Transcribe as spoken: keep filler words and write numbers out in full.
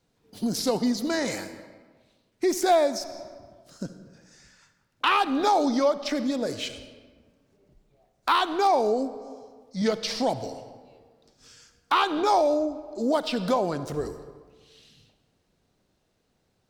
So he's man. He says, I know your tribulation. I know your trouble. I know what you're going through.